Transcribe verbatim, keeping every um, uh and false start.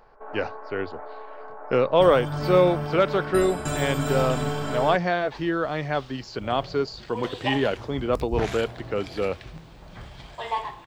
Yeah, seriously. Uh, all right, so so that's our crew, and um, now I have here, I have the synopsis from Wikipedia. I've cleaned it up a little bit because uh,